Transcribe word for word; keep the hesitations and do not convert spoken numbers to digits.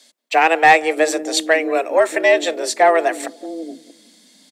John and Maggie visit the Springwood Orphanage and discover that... Fr